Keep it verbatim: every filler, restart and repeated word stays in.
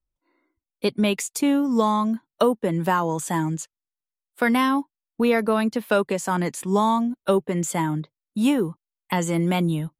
It makes two long, open vowel sounds. For now, we are going to focus on its long, open sound, U, as in menu.